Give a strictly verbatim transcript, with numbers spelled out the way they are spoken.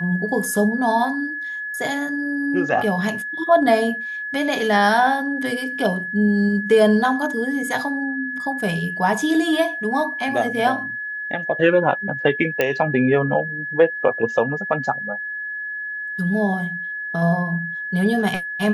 có cuộc sống nó sẽ dư dả. kiểu hạnh phúc hơn này, với lại là với cái kiểu ừm, tiền nong các thứ thì sẽ không không phải quá chi ly ấy, đúng không, em có thấy Vâng thế không? vâng, em có thế với thật, em thấy kinh tế trong tình yêu nó với cả cuộc sống nó rất quan trọng mà. Đúng rồi. ờ Nếu như mà em